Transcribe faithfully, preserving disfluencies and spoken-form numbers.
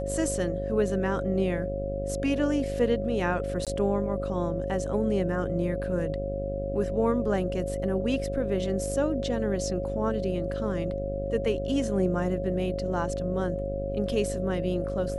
Sisson, who is a mountaineer, speedily fitted me out for storm or calm as only a mountaineer could. With warm blankets and a week's provisions so generous in quantity and kind that they easily might have been made to last a month in case of my being closely